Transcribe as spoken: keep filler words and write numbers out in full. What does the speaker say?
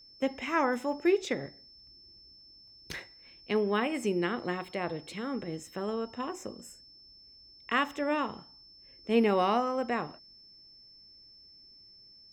the powerful preacher. And why is he not laughed out of town by his fellow apostles? After all, they know all about